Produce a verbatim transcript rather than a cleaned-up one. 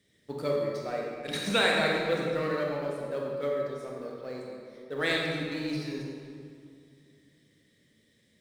Full coverage, like, it's not like he wasn't throwing it up almost in double coverage or some of those plays. The Rams and the Bees just